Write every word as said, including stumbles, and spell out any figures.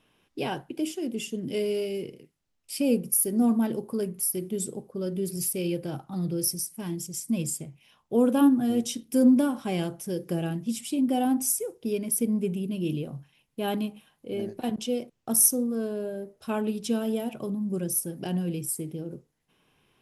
Ya bir de şöyle düşün, eee, şeye gitse, normal okula gitse, düz okula, düz liseye ya da Anadolu Lisesi, Fen Lisesi neyse. Oradan eee, çıktığında hayatı garanti, hiçbir şeyin garantisi yok ki, yine senin dediğine geliyor. Yani eee, Evet. bence asıl eee, parlayacağı yer onun burası. Ben öyle hissediyorum.